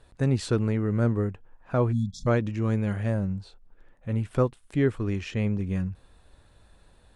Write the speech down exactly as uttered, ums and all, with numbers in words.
Then he suddenly remembered how he had tried to join their hands, and he felt fearfully ashamed again.